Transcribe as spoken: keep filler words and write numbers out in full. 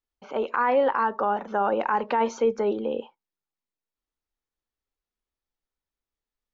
ei ail-agor ddoe ar gais ei deulu.